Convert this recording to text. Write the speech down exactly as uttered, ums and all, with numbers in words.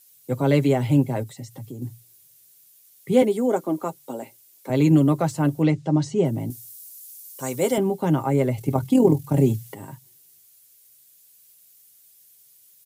joka leviää henkäyksestäkin. Pieni juurakon kappale tai linnun nokassaan kuljettama siemen tai veden mukana ajelehtiva kiulukka riittää.